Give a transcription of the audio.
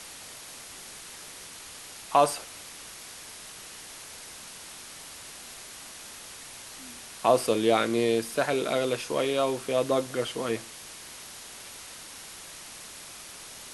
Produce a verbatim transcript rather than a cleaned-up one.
حصل حصل يعني الساحل اغلى شوية وفيها ضجة شوية.